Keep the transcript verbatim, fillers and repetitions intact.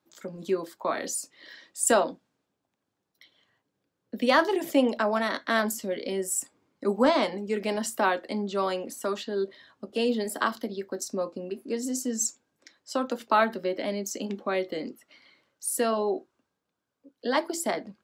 from you, of course. So the other thing I want to answer is when you're gonna start enjoying social occasions after you quit smoking, because this is sort of part of it and it's important. So like we said,